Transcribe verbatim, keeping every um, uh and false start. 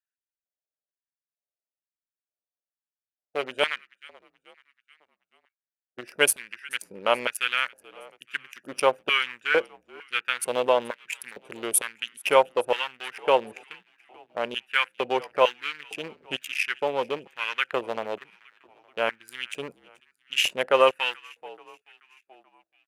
Tabii canım. Düşmesin, düşmesin. Ben mesela iki buçuk üç hafta önce zaten sana da anlatmıştım hatırlıyorsan. Bir iki hafta falan boş kalmıştım. Yani iki hafta boş kaldığım için hiç iş yapamadım, para da kazanamadım. Yani bizim için iş ne kadar fazla